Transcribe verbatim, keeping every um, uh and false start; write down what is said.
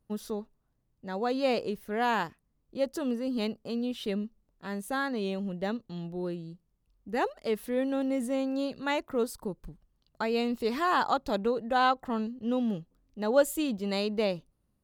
so na wɔyɛɛ efiri a yɛtum dze hɛn enyi hwɛm ansa na yɛhu dɛm mboa yi. Dɛm efiri no ne dzin nye microscope. Ɔyɛ mfeha a ɔtɔ do duakron no mu na wosii gyinae dɛ